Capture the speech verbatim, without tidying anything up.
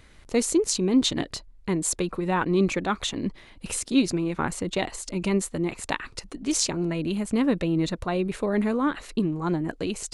Though since you mention it, and speak without an introduction, excuse me if I suggest, against the next act, that this young lady has never been at a play before in her life, in London at least.